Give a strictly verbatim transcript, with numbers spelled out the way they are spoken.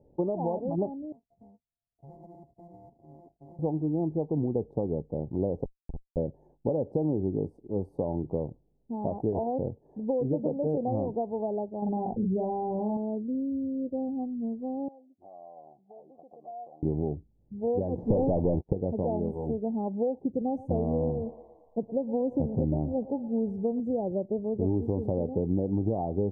वो ना बहुत मतलब सॉन्ग सुनने में आपका मूड अच्छा हो जाता है, मतलब ऐसा है बहुत अच्छा म्यूजिक है सॉन्ग का, काफी अच्छा है। वो तो तुमने सुना ही होगा वो वाला गाना याली रहम वाली, ये वो वो गैंगस्टर का गैंगस्टर का सॉन्ग है वो। हाँ वो कितना सही है, मतलब वो सुन के तो मेरे को गूज़बम्स ही आ जाते हैं, वो गूज़बम्स आ जाते हैं। मैं मुझे आ गए